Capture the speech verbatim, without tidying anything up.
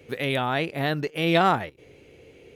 A I and A I.